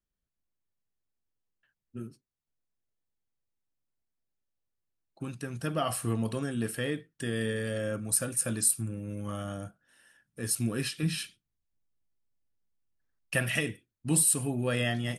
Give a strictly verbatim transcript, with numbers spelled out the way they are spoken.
كنت متابع في رمضان اللي فات آه، مسلسل اسمه آه، اسمه ايش ايش. كان حلو. بص هو يعني